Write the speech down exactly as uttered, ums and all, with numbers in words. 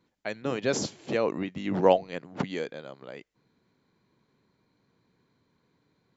I know it just felt really wrong and weird and I'm like